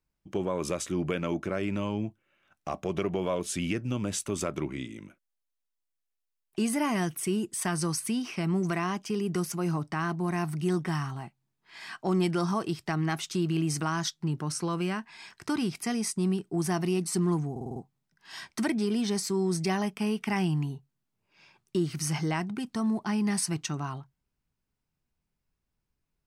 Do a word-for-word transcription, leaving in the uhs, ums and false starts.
postupoval zasľúbenou krajinou a podroboval si jedno mesto za druhým. Izraelci sa zo Síchemu vrátili do svojho tábora v Gilgále. Onedlho ich tam navštívili zvláštni poslovia, ktorí chceli s nimi uzavrieť zmluvu. Tvrdili, že sú z ďalekej krajiny. Ich vzhľad by tomu aj nasvedčoval.